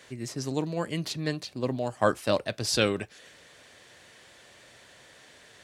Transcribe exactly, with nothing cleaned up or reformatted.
This is a little more intimate, a little more heartfelt episode.